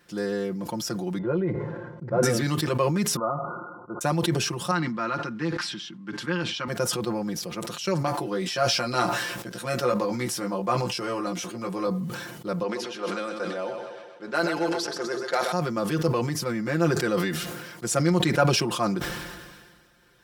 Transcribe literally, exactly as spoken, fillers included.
למקום סגור בגללי. ואז הזמינו אותי לבר מצווה, ושם אותי בשולחן עם בעלת הדקס בטבריה, ששם הייתה צריכה אותו בר מצווה. עכשיו תחשוב מה קורה, אישה שנה מתכננת על הבר מצווה, עם ארבע מאות שועי עולם, שולחים לבוא לבר מצווה של אבנר נתניהו, ודני רום עושה כזה ככה, ומעביר את הבר מצווה ממנה לתל אביב. ושמים אותי איתה בשולחן.